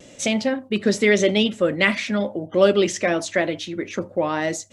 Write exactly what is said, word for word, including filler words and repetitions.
centre because there is a need for a national or globally scaled strategy which requires